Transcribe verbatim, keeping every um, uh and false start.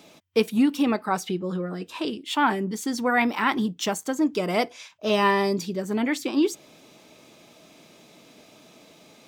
if you came across people who are like, hey, Sean, this is where I'm at, and he just doesn't get it, and he doesn't understand you.